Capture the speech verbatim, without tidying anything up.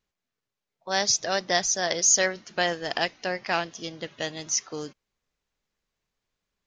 West Odessa is served by the Ector County Independent School District.